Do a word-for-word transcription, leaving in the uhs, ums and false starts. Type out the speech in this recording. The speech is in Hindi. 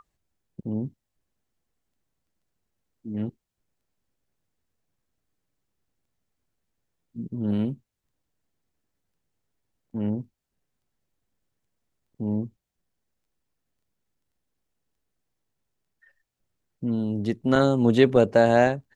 हम्म। हम्म। हम्म। हम्म। हम्म। हम्म, जितना मुझे पता है